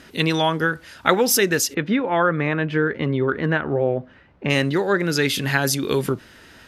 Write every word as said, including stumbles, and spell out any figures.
any longer. I will say this, if you are a manager and you're in that role and your organization has you over